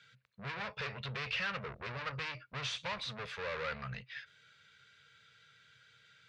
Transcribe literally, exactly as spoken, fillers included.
We want people to be accountable. We want to be responsible for our own money.